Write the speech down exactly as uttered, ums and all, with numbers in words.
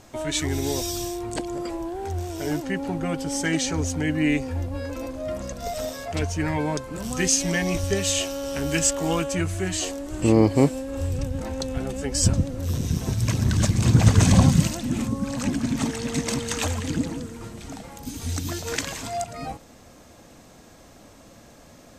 Fishing anymore. I mean, people go to Seychelles maybe, but you know what? This many fish and this quality of fish, mm-hmm. I don't think so.